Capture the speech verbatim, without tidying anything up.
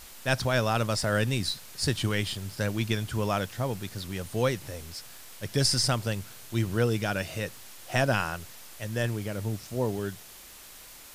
That's why a lot of us are in these situations that we get into a lot of trouble, because we avoid things. Like, this is something we really got to hit head on, and then we got to move forward